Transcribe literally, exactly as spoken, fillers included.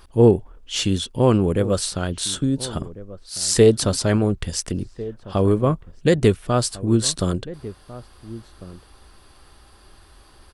Oh, she's on whatever side suits her, said Sir Simon testily. However, let the fast will stand.